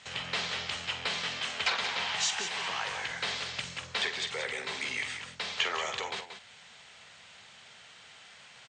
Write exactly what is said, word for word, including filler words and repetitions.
Spitfire. Take this bag and leave. Turn around, don't.